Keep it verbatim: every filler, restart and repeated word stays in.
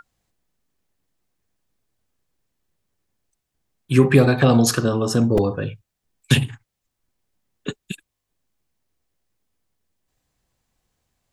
E o pior é que aquela música delas é boa, velho.